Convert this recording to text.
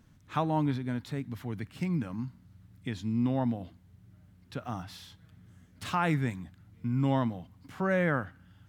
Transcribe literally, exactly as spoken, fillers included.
How long is it going to take before the kingdom is normal to us? Tithing, normal. Prayer,